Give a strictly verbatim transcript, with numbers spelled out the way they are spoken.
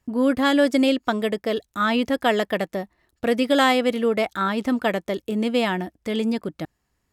ഗൂഢാലോചനയിൽ പങ്കെടുക്കൽ ആയുധക്കള്ളക്കടത്ത് പ്രതികളായവരിലൂടെ ആയുധം കടത്തൽ എന്നിവയാണ് തെളിഞ്ഞ കുറ്റം